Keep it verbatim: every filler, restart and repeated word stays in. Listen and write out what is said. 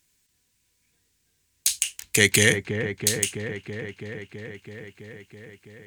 ¿Qué, qué? ¿Qué, qué, qué, qué, qué, qué, qué, qué, qué, qué?